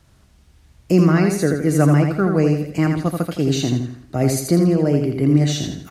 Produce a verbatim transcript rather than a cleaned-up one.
A miser is a microwave amplification by stimulated emission